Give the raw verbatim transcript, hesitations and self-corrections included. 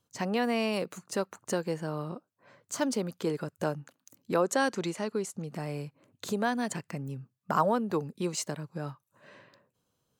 작년에 북적북적에서 참 재밌게 읽었던 여자 둘이 살고 있습니다의 김하나 작가님, 망원동 이웃이더라고요.